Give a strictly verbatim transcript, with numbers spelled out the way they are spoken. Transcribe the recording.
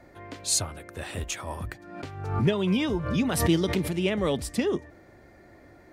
Sonic the Hedgehog. Knowing you, you must be looking for the emeralds too.